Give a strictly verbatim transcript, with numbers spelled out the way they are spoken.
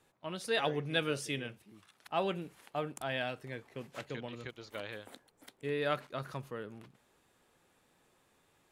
Honestly, I would never have seen it. I wouldn't. I wouldn't. I, uh, I think I killed. I killed, killed one of them. Killed this guy here. Yeah, yeah. I'll, I'll come for it.